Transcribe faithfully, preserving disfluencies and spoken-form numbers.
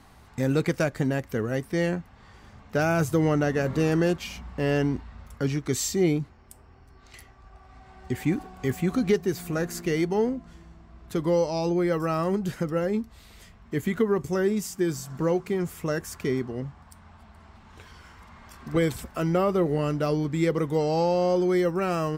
And look at that connector right there. That's the one that got damaged. And as you can see, if you if you could get this flex cable to go all the way around, right? If you could replace this broken flex cable with another one that will be able to go all the way around,